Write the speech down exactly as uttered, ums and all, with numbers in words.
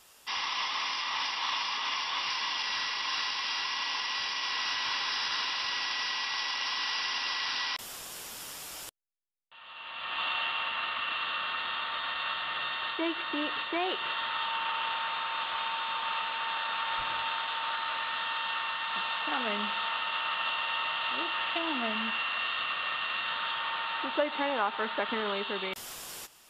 sixty-six, it's coming, it's coming. Just like turn it off for a second and wait for me.